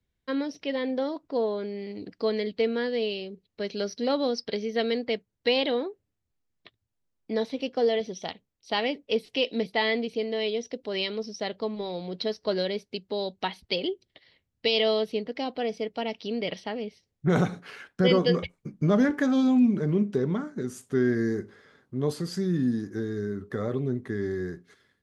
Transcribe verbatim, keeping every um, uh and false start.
Vamos quedando con, con el tema de, pues, los globos, precisamente, pero no sé qué colores usar, ¿sabes? Es que me estaban diciendo ellos que podíamos usar como muchos colores tipo pastel, pero siento que va a parecer para kinder, ¿sabes? Pero no, Entonces, no habían quedado un- en un tema, este, no sé si eh, quedaron en que